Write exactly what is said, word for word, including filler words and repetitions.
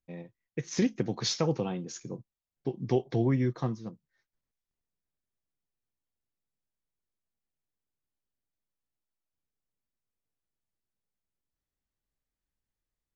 えーえ、釣りって僕したことないんですけど、ど、ど、どういう感じなの？